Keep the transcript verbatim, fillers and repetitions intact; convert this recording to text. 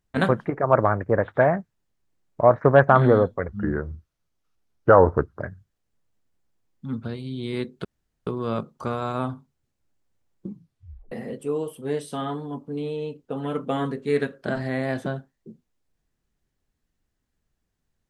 है ना। खुद की कमर बांध के रखता है और सुबह शाम हम्म। जरूरत पड़ती है। क्या हो सकता है? भाई ये तो, तो आपका है जो सुबह शाम अपनी कमर बांध के रखता है ऐसा।